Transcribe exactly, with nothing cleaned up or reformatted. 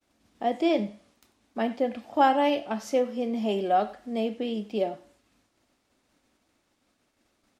Ydyn, maent yn chwarae os yw hi'n heulog neu beidio.